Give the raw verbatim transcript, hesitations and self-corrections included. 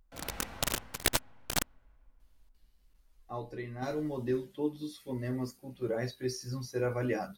Ao treinar um modelo, todos os fonemas culturais precisam ser avaliados.